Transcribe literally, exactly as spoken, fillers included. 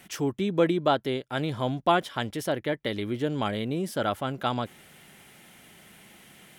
छोटी बडी बातें आनी हम पांच हांचेसारक्या टॅलिव्हिजन माळेंनीय सराफान कामां